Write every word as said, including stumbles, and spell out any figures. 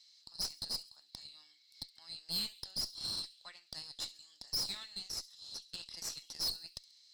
con ciento cincuenta y uno movimientos, cuarenta y ocho inundaciones, eh, creciente súbita